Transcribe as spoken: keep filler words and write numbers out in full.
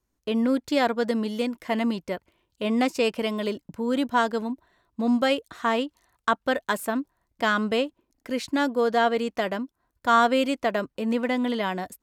എണ്ണൂറ്റിഅറുപത് million ഘനമീറ്റർ എണ്ണശേഖരങ്ങളിൽ ഭൂരിഭാഗവും Mumbai high, upper Assam, Cambay, Krishna Godavari തടം, കാവേരി തടം എന്നിവിടങ്ങളിലാണ്